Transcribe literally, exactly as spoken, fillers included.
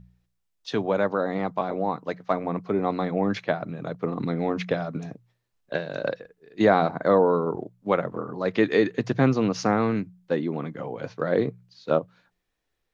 to whatever amp I want. Like if I want to put it on my orange cabinet, I put it on my orange cabinet. Uh, yeah, or whatever. Like it, it, it depends on the sound that you want to go with, right? So